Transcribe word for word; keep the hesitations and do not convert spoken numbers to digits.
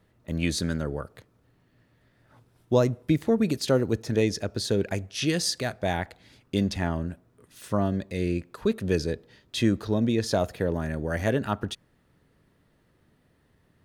and use them in their work. Well, I, before we get started with today's episode, I just got back in town from a quick visit to Columbia, South Carolina, where I had an opportunity